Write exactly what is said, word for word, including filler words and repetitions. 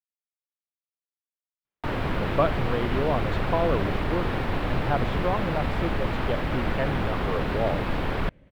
The button radio on his collar was working and had a strong enough signal to get through any number of walls.